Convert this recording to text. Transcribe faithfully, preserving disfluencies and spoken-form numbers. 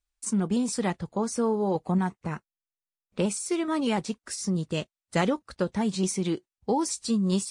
スのビンスらと抗争を行った。レッスルマニアシックスにて、ザ・ロックと対峙するオースチンに